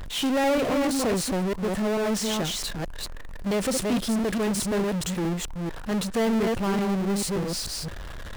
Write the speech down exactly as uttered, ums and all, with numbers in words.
She lay on the sofa with her eyes shut, never speaking but when spoken to, and then replying in whispers.